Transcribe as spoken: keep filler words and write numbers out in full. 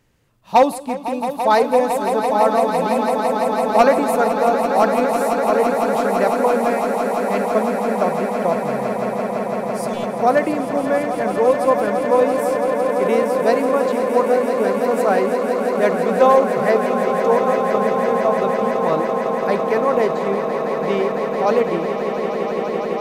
Housekeeping five S as a part of the quality circle, audits, quality function deployment and commitment of the top management. See, quality improvement and roles of employees, it is very much important to emphasize that without having the total commitment of the people, I cannot achieve the quality